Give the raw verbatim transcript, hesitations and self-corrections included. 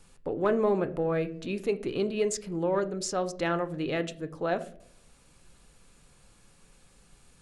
But one moment, boy, do you think the Indians can lower themselves down over the edge of the cliff?